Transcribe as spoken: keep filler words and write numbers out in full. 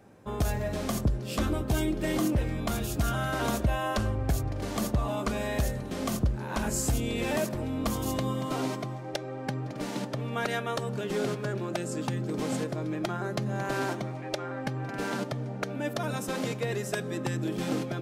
Já não tô entendendo mais nada. Oh, bem, assim é como Maria maluca, juro mesmo, desse jeito você vai me matar. Me fala só que quer ser pedir do juro mesmo.